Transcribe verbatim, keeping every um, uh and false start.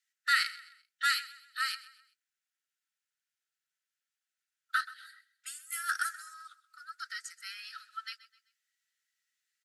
みんな、あの、この子たち全員保護猫